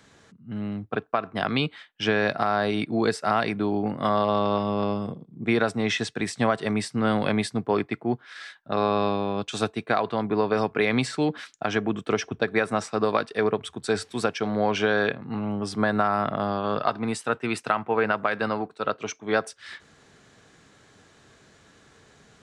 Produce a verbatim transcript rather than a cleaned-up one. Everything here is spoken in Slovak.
mm, pred pár dňami, že aj ú es á idú uh, výraznejšie sprísňovať emisnú, emisnú politiku, uh, čo sa týka automobilového priemyslu a že budú trošku tak viac nasledovať európsku cestu, za čo môže um, zmena uh, administratívy z Trumpovej na Bidenovú, ktorá trošku viac